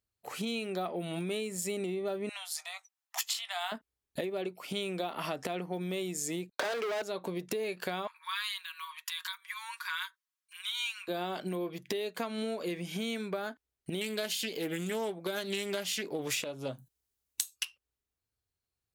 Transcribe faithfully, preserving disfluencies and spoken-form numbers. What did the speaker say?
kuhinga omu maizi nibiba binuzire kukira ebi barikuhinga ahatariho maizi, kandi waaza kubiteeka wayenda nobiteeka byonka ninga nobiteekamu ebihimba ningashi ebinyobwa ningashi obushaza.